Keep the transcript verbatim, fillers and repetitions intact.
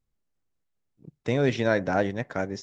Tem originalidade, né, cara?